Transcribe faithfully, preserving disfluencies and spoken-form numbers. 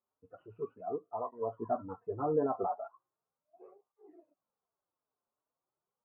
Comunicació Social a la Universitat Nacional de La Plata.